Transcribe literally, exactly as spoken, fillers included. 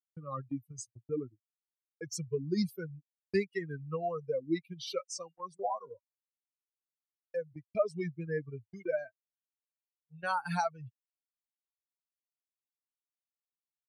in our defensive ability. It's a belief in thinking and knowing that we can shut someone's water off. And because we've been able to do that, not having